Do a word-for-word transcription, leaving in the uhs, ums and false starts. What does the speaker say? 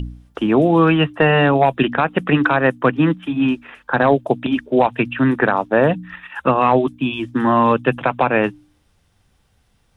știu, este o aplicație prin care părinții care au copii cu afecțiuni grave, autism, tetraparez,